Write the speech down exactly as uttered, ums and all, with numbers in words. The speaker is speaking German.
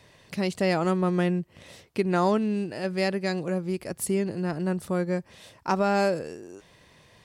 kann ich da ja auch nochmal meinen genauen äh, Werdegang oder Weg erzählen in einer anderen Folge. Aber